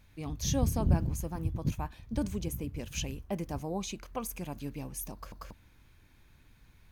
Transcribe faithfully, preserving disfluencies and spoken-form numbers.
Ją trzy osoby, a głosowanie potrwa do dwudziestej pierwszej. Edyta Wołosik, Polskie Radio Białystok.